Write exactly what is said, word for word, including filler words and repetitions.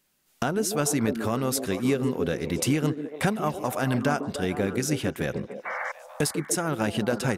Alles, was Sie mit Khronos kreieren oder editieren, kann auch auf einem Datenträger gesichert werden. Es gibt zahlreiche Dateiträger.